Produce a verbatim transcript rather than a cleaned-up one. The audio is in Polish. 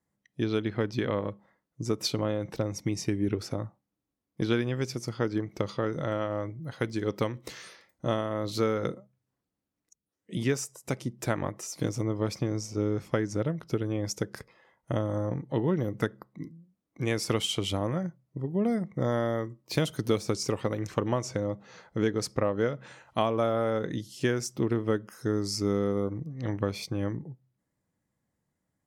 jeżeli chodzi o zatrzymanie transmisji wirusa. Jeżeli nie wiecie, o co chodzi, to chodzi o to, że jest taki temat związany właśnie z Pfizerem, który nie jest tak ogólnie, tak nie jest rozszerzany w ogóle. Ciężko dostać trochę na informacje w jego sprawie, ale jest urywek z właśnie